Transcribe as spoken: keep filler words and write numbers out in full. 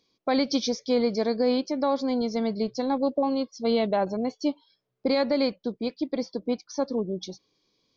Политические лидеры Гаити должны незамедлительно выполнить свои обязанности, преодолеть тупик и приступить к сотрудничеству.